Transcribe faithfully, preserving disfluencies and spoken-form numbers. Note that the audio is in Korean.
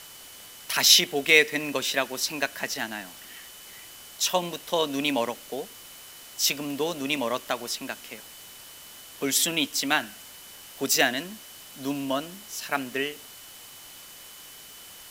다시 보게 된 것이라고 생각하지 않아요. 처음부터 눈이 멀었고 지금도 눈이 멀었다고 생각해요. 볼 수는 있지만 보지 않은 눈먼 사람들,